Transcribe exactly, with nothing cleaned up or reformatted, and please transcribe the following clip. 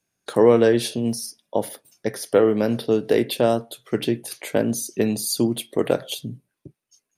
Correlations of experimental data to predict trends in suit production.